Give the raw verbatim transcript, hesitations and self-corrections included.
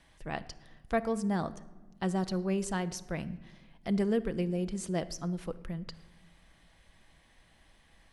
threat, Freckles knelt, as at a wayside spring, and deliberately laid his lips on the footprint.